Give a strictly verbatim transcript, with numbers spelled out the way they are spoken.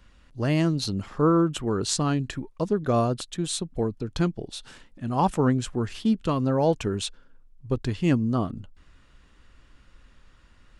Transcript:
Lands and herds were assigned to other gods to support their temples, and offerings were heaped on their altars, but to him none.